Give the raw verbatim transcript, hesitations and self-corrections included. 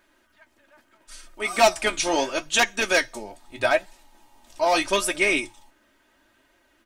We got control. Objective Echo. You died? Oh, you closed the gate.